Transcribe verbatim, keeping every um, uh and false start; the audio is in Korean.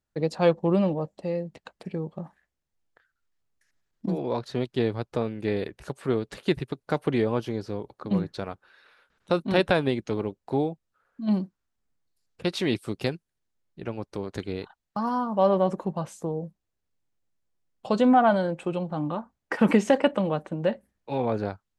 되게 잘 고르는 것 같아, 디카프리오가. 응. 또 막 재밌게 봤던 게 디카프리오, 특히 디카프리오 영화 중에서 그거 응. 있잖아. 타, 응. 타이타닉도 그렇고 응. 캐치 미 이프 캔 이런 것도 되게. 아, 맞아. 나도 그거 봤어. 거짓말하는 조종사인가? 그렇게 시작했던 것 같은데? 어, 맞아.